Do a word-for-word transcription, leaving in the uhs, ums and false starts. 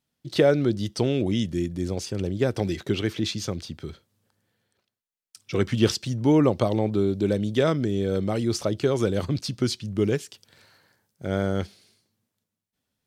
Kian, me dit-on, oui, des, des anciens de l'Amiga. Attendez, que je réfléchisse un petit peu. J'aurais pu dire Speedball en parlant de, de l'Amiga, mais euh, Mario Strikers a l'air un petit peu speedballesque. Euh...